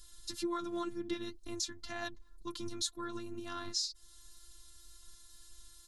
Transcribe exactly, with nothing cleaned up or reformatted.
"If you are the one who did it," answered Tad, looking him squarely in the eyes.